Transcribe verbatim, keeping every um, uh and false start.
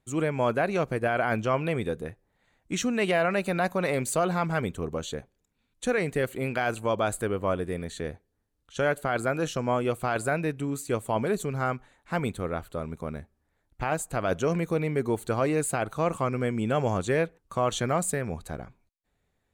زور مادر یا پدر انجام نمیداده. ایشون نگرانه که نکنه امسال هم همینطور باشه. چرا این طفل اینقدر وابسته به والدینشه؟ شاید فرزند شما یا فرزند دوست یا فامیلتون هم همینطور رفتار میکنه. پس توجه میکنیم به گفته های سرکار خانم مینا مهاجر، کارشناس محترم.